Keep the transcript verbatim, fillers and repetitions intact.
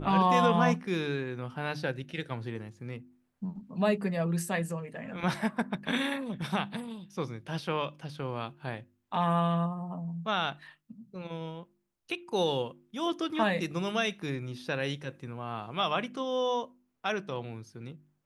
ある程度マイあクの話はできるかもしれないですね。あ、うんマイクにはうるさいぞ、みたいな。まあ、まあそうですね。多少、多少は。はい。あまあ、その、結構、用途にあ、よってはい。どのマイクにしたらいいかっていうのは、まあ、割とあるとは思うんですよね。